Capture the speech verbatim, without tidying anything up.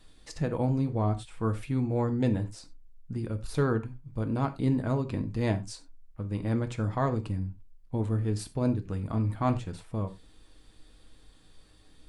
had only watched for a few more minutes the absurd but not inelegant dance of the amateur harlequin over his splendidly unconscious foe.